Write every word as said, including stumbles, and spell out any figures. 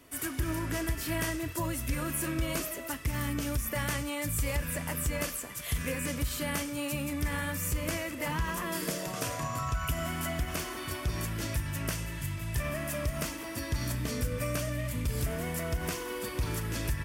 Друг друга ночами пусть бьются вместе, пока не устанет сердце от сердца, без обещаний навсегда.